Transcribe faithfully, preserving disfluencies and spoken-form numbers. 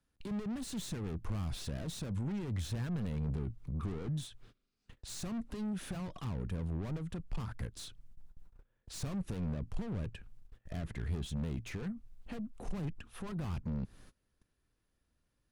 In the necessary process of re-examining the goods, something fell out of one of the pockets, something the poet, after his nature, had quite forgotten.